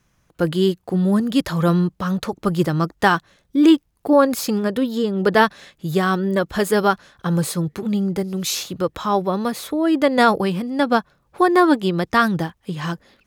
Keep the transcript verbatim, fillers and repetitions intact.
ꯀꯨꯝꯑꯣꯟꯒꯤ ꯊꯧꯔꯝ ꯄꯥꯡꯊꯣꯛꯄꯒꯤꯗꯃꯛꯇ ꯂꯤꯛ ꯀꯣꯟꯁꯤꯡ ꯑꯗꯨ ꯌꯦꯡꯕꯗ ꯌꯥꯝꯅ ꯐꯖꯕ ꯑꯃꯁꯨꯡ ꯄꯨꯛꯅꯤꯡꯗ ꯅꯨꯡꯁꯤꯕ ꯐꯥꯎꯕ ꯑꯃ ꯁꯣꯏꯗꯅ ꯑꯣꯏꯍꯟꯅꯕ ꯍꯣꯠꯅꯕꯒꯤ ꯃꯇꯥꯡꯗ ꯑꯩꯍꯥꯛ